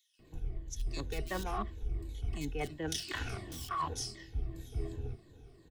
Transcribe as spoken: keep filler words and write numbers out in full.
So get them off and get them out.